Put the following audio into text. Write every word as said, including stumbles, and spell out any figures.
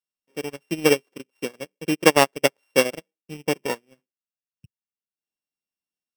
per una singola iscrizione, ritrovato da Xer in Borgogna.